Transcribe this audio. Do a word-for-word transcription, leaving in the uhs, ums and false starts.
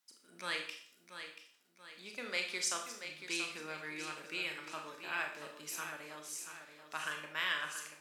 like, like, like you can make yourself, you can make yourself be whoever you want to be in a public eye, but be somebody else behind a mask.